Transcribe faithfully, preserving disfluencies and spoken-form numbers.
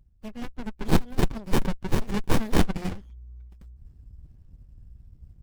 habla para personas con discapacidad sensorial.